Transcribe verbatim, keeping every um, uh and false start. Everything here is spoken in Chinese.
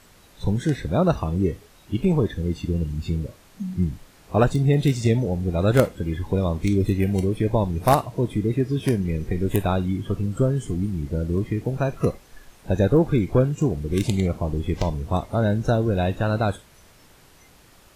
从事什么样的行业，一定会成为其中的明星的。嗯，好了，今天这期节目我们就聊到这儿。这里是互联网第一留学节目《留学爆米花》，获取留学资讯、免费留学答疑、收听专属于你的留学公开课，大家都可以关注我们的微信订阅号“留学爆米花”。当然，在未来加拿大